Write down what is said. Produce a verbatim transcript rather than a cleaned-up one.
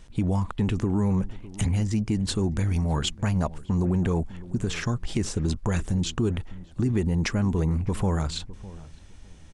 He walked into the room, and as he did so, Barrymore sprang up from the window with a sharp hiss of his breath and stood, livid and trembling, before us.